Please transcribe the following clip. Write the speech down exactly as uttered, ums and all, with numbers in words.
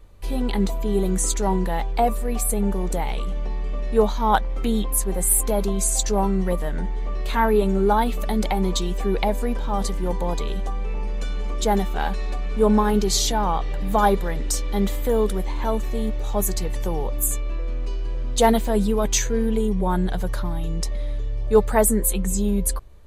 And feeling stronger every single day. Your heart beats with a steady, strong rhythm, carrying life and energy through every part of your body. Jennifer, your mind is sharp, vibrant, and filled with healthy, positive thoughts. Jennifer, you are truly one of a kind. Your presence exudes